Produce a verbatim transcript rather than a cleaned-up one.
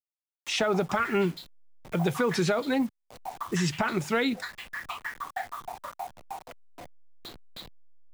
show the pattern of the filters opening. This is pattern three.